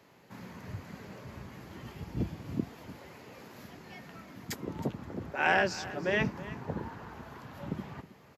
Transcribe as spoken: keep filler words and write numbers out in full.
bas, kami.